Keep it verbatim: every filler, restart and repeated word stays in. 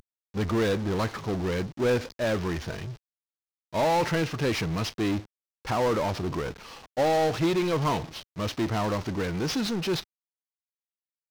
the grid, the electrical grid, with everything. All transportation must be powered off of the grid. All heating of homes must be powered off the grid. And this isn't just